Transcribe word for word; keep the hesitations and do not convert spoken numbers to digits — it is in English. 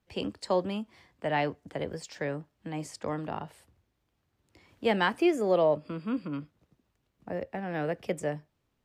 Pink told me that I that it was true, and I stormed off. Yeah, Matthew's a little, hmm, hmm, hmm. I, I don't know, that kid's a